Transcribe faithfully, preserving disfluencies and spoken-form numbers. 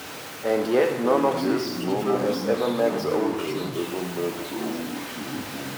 And yet none of this has ever met the ocean.